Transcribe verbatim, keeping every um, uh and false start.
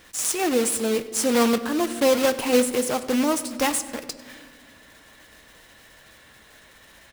Seriously, Salome, I'm afraid your case is of the most desperate.